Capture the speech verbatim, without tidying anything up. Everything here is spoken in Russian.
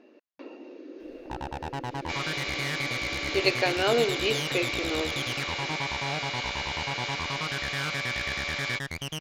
телеканал индийское кино